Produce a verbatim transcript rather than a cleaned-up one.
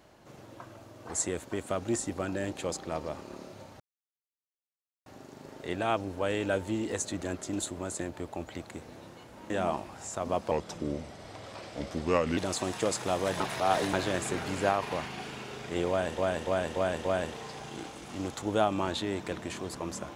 au C F P Fabrice Yvandin Tchosklava. Et là, vous voyez, la vie estudiantine, souvent, c'est un peu compliqué. Et, euh, ça va pas. Pas trop. On pouvait aller dans son kiosque là-bas, c'est bizarre quoi. Et ouais, ouais, ouais, ouais, ouais. Il nous trouvait à manger quelque chose comme ça.